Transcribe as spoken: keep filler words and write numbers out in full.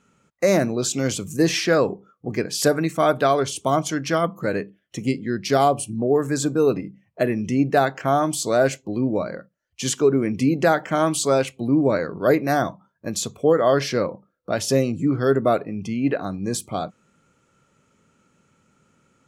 And listeners of this show will get a seventy-five dollars sponsored job credit to get your jobs more visibility at Indeed.com slash Blue Wire. Just go to Indeed.com slash Blue Wire right now and support our show by saying you heard about Indeed on this podcast.